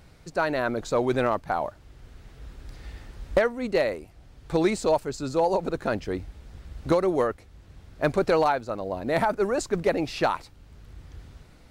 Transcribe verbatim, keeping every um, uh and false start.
Dynamics are within our power. Every day, police officers all over the country go to work and put their lives on the line. They have the risk of getting shot.